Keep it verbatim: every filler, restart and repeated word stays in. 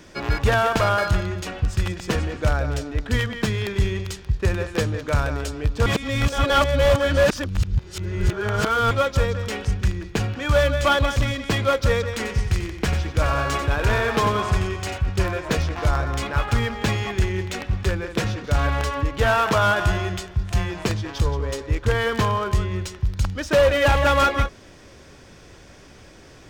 Can't bad it, see say me gone in the crib feeling. Tell us say me gone in me church. This in a flame with me ship. Go check Christy. Me went for the scene to go check Christy. She gone in a limousine. Tell us say she gone in a cream feeling. Tell us say she gone in the garbage. See say she throw away the cream olive. Me say the automatic.